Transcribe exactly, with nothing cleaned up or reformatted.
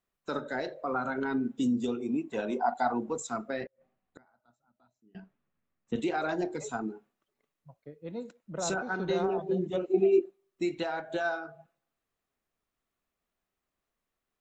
terkait pelarangan pinjol ini dari akar rumput sampai ke atas-atasnya. Jadi arahnya ke sana. Oke, ini berarti seandainya sudah... pinjol ini tidak ada